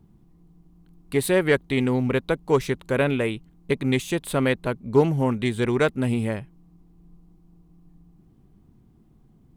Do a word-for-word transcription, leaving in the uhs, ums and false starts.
ਕਿਸੇ ਵਿਅਕਤੀ ਨੂੰ ਮ੍ਰਿਤਕ ਘੋਸ਼ਿਤ ਕਰਨ ਲਈ ਇੱਕ ਨਿਸ਼ਚਿਤ ਸਮੇਂ ਤੱਕ ਗੁੰਮ ਹੋਣ ਦੀ ਜ਼ਰੂਰਤ ਨਹੀਂ ਹੈ।